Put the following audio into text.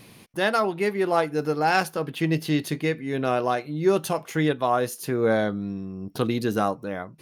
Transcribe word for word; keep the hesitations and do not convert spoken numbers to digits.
then I will give you like the, the last opportunity to give you know like your top three advice to um to leaders out there.